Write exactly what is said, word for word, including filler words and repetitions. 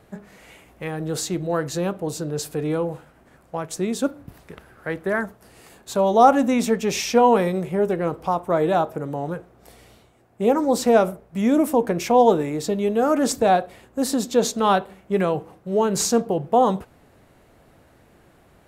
And you'll see more examples in this video. Watch these, Oop, right there. So a lot of these are just showing, here they're going to pop right up in a moment. The animals have beautiful control of these, and you notice that this is just not, you know, one simple bump.